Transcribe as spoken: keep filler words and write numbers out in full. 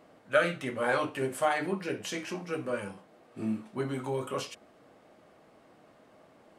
ninety mile to five hundred, six hundred mile. Mm. We would go across